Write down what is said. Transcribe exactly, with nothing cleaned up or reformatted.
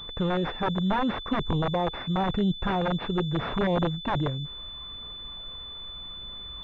Torres had no scruple about smiting parents with the sword of Gideon.